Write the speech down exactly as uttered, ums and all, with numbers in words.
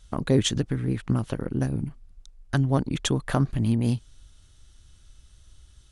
I'll go to the bereaved mother alone and want you to accompany me.